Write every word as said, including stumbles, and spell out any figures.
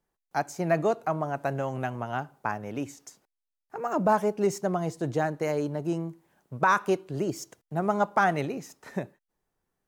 at sinagot ang mga tanong ng mga panelists. Ang mga bucket list ng mga estudyante ay naging bucket list ng mga panelist.